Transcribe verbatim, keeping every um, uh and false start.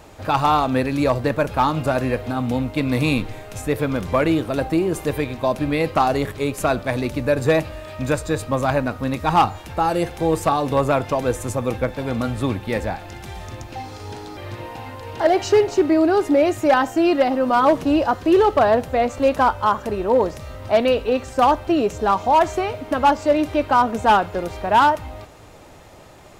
कहा मेरे लिए ओहदे पर काम जारी रखना मुमकिन नहीं। इस्तीफे में बड़ी गलती। इस्तीफे की कॉपी में तारीख एक साल पहले की दर्ज है। जस्टिस मज़ाहिर नकवी ने कहा तारीख को साल दो हज़ार चौबीस तस्वर करते हुए मंजूर किया जाए। इलेक्शन ट्रिब्यूनल्स में सियासी रहनुमाओं की अपीलों पर फैसले का आखिरी रोज। एन ए एक सौ तीस लाहौर से नवाज शरीफ के कागजात दुरुस्त करार।